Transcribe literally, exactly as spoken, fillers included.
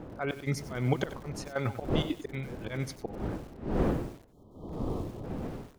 allerdings beim Mutterkonzern Hobby in Rendsburg.